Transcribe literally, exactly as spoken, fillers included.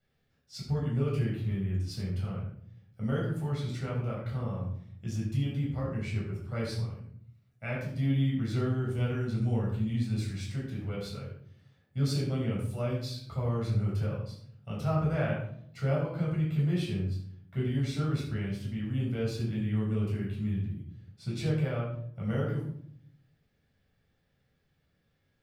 Support your military community at the same time. American Forces Travel dot com is a D O D partnership with Priceline. Active duty, reserve, veterans, and more can use this restricted website. You'll save money on flights, cars, and hotels. On top of that, travel company commissions go to your service branch to be reinvested into your military community. So check out American